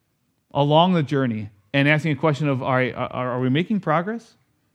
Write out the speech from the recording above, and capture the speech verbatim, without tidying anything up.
along the journey and asking a question of, all right, are, are we making progress?